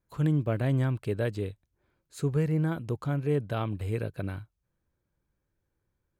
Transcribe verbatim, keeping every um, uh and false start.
ᱠᱷᱚᱱᱤᱧ ᱵᱟᱰᱟᱭ ᱧᱟᱢ ᱠᱮᱫᱟ ᱡᱮ ᱥᱩᱵᱷᱮᱨᱤᱱᱟᱜ ᱫᱳᱠᱟᱱ ᱨᱮ ᱫᱟᱢ ᱰᱷᱮᱨ ᱟᱠᱟᱱᱟ ᱾